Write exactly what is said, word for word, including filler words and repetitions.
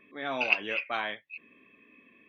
ไม่เอาอ่ะเยอะไป